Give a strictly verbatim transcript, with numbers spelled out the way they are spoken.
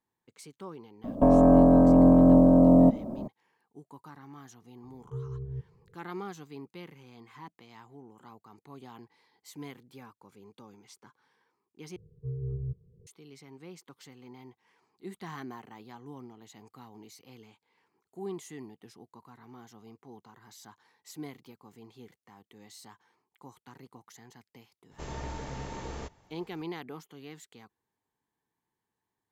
Yksi toinen näytös kaksikymmentä vuotta myöhemmin, ukko Karamazovin murha. Karamazovin perheen häpeä hulluraukan pojan Smerdjakovin toimesta. Ja sitten veistoksellinen, yhtä hämärä ja luonnollisen kaunis ele, kuin synnytys ukko Karamazovin puutarhassa Smerdjakovin hirttäytyessä kohta rikoksensa tehtyä. Enkä minä Dostojevskia